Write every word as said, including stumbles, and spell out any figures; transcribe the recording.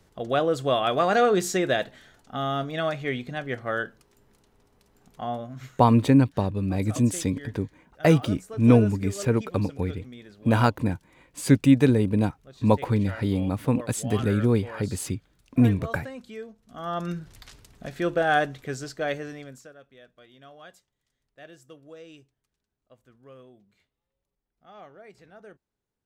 A well as well. I, why do I always say that? Um, you know what? Here, you can have your heart. I'll... Pamjana Paba magazine sing adu aigi nomugi saruk ama oire. Nahakna suti da leibana makhoina hayeng mafam asida leiroi haibasi ningba kai. Thank you. Um, I feel bad because this guy hasn't even set up yet, but you know what? That is the way of the rogue. All right, another